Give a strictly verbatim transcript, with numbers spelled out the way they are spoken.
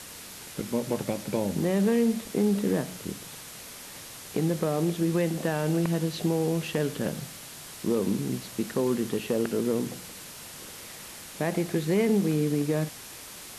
But what, what about the bombs? Never in interrupted. In the bombs we went down, we had a small shelter room. We called it a shelter room. But it was then we, we got